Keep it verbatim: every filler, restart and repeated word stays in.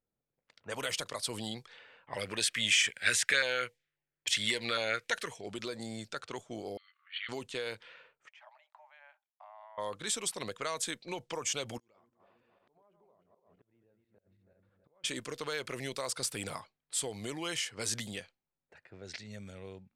Nebude až tak pracovní, ale bude spíš hezké, příjemné, tak trochu o bydlení, tak trochu o životě v Čamlíkově. A když se dostaneme k práci, no proč nebudu? I pro tebe je první otázka stejná. Co miluješ ve Zlíně? Tak ve Zlíně miluji